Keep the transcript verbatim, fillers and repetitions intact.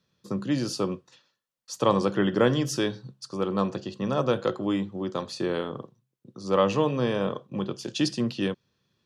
кризисом страны закрыли границы, сказали, нам таких не надо, как вы, вы там все зараженные, мы тут все чистенькие.